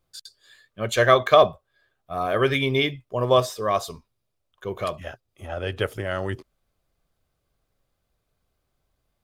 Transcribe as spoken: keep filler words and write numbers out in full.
you know, check out Cub. Uh, everything you need, one of us, they're awesome. Go Cub. Yeah, yeah, they definitely are. We